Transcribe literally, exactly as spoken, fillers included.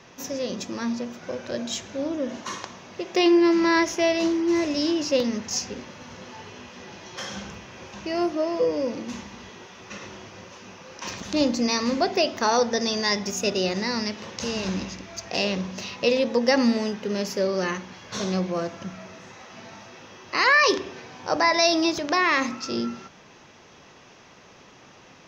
Nossa, gente, o mar já ficou todo escuro. E tem uma sereinha ali, gente. Que horror! Gente, né, eu não botei cauda nem nada de sereia não, né, porque, né, gente, é, ele buga muito meu celular quando eu boto. Ai, ó, baleinha de Bart.